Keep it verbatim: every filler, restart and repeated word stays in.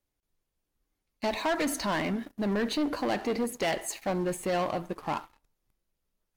At harvest time, the merchant collected his debts from the sale of the crop.